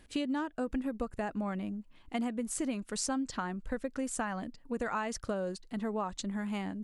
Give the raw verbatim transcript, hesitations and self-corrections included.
She had not opened her book that morning, and had been sitting for some time perfectly silent, with her eyes closed and her watch in her hand.